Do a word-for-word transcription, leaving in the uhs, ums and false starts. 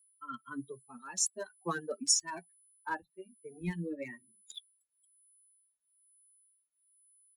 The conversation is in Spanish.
a Antofagasta cuando Isaac Arce tenía nueve años.